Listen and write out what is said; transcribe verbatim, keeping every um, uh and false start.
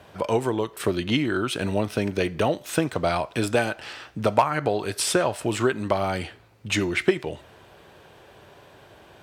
overlooked for the years, and one thing they don't think about is that the Bible itself was written by Jewish people.